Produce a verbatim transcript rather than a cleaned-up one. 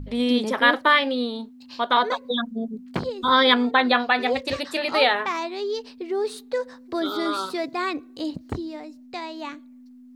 Di Jakarta ini, kota-kota yang oh, yang panjang-panjang kecil-kecل itu ya. برای رشد و بزرگ شدن احتیاج دارم.